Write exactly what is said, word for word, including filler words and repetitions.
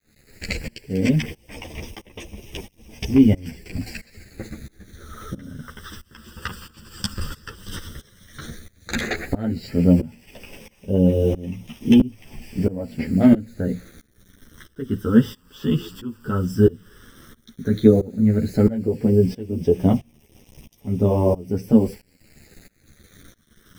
Oke. Ini yang saudara, i zobaczmy, mamy tutaj takie coś, przejściówka z takiego uniwersalnego pojedynczego jacka do zestawu